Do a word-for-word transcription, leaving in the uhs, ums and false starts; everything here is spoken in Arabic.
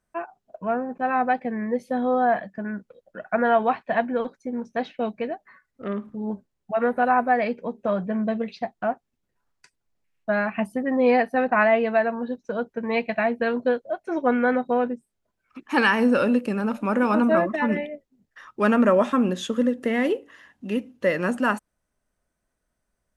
وانا طالعة بقى كان لسه هو كان، انا روحت قبل اختي المستشفى وكده. اه. و... وانا طالعة بقى لقيت قطة قدام باب الشقة. فحسيت ان هي سابت عليا بقى لما شفت قطة، ان هي كانت عايزة ممكن قطة صغننة خالص. انا عايزه اقولك ان انا في مره وانا وسابت مروحه من عليا. وانا مروحه من الشغل بتاعي، جيت نازله على